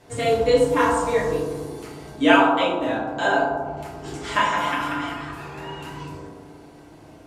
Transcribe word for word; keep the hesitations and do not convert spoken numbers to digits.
Say this past Spirit Week. Y'all ate that up. Ha ha ha.